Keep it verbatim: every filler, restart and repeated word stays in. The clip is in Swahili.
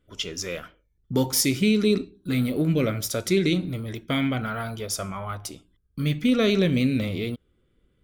kuchezea. Boksi hili lenye umbo la mstatili nimelipamba na rangi ya samawati. Mipira ile minne yenye